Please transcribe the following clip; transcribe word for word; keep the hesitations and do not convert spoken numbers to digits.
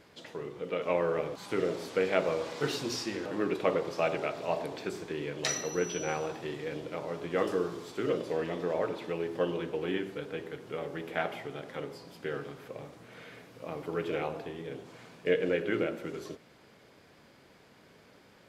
It's true. Our uh, students, they have a, they're sincere. We were just talking about this idea about authenticity and like originality, and uh, or the younger students or younger artists really firmly believe that they could uh, recapture that kind of spirit of, uh, of originality, and, and they do that through this.